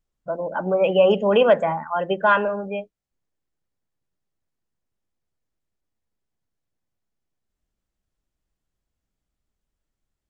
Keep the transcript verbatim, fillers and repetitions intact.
करूँ, अब मुझे यही थोड़ी बचा है, और भी काम है मुझे।